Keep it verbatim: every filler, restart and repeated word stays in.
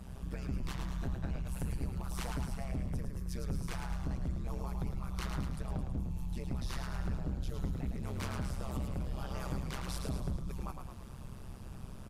Baby, see on my side, tip me to the side, like you know I get my grind on, get my shine on, jewelry like you know rhinestone. By now I'm a star. Look at my